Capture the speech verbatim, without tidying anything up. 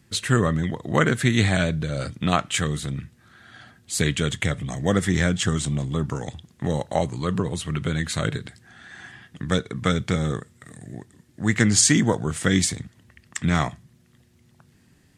It's true. I mean, what if he had uh, not chosen, say, Judge Kavanaugh? What if he had chosen a liberal? Well, all the liberals would have been excited. But but uh, we can see what we're facing. Now,